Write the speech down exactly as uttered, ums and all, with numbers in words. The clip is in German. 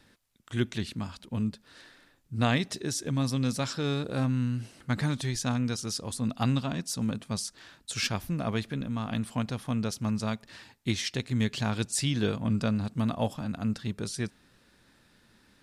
glücklich macht. Und Neid ist immer so eine Sache, ähm, man kann natürlich sagen, das ist auch so ein Anreiz, um etwas zu schaffen, aber ich bin immer ein Freund davon, dass man sagt, ich stecke mir klare Ziele und dann hat man auch einen Antrieb. Es ist jetzt